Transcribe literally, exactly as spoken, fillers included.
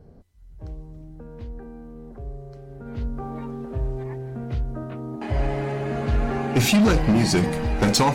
If you like music, that's all